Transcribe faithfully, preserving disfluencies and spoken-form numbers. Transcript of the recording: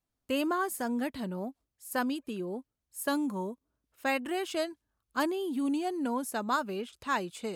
તેમાં સંગઠનો, સમિતિઓ, સંઘો, ફેડરેશન અને યુનિયનનો સમાવેશ થાય છે.